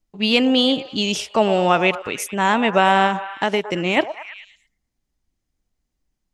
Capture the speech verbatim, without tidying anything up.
vi en mí y dije como, a ver, pues nada me va a detener.